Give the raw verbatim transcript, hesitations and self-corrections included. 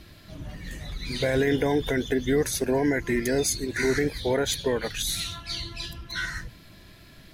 Balindong contributes raw materials including forest products.